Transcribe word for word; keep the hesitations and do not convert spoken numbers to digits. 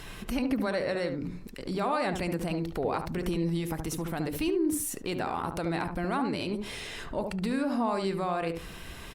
Jag tänker på det, eller jag har egentligen inte tänkt på att Blutin ju faktiskt fortfarande finns idag, att de är up and running. Och du har ju varit